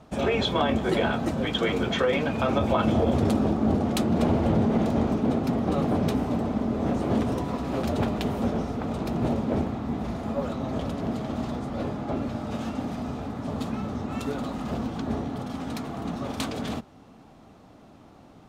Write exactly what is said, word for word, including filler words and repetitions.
Please mind the gap between the train and the platform.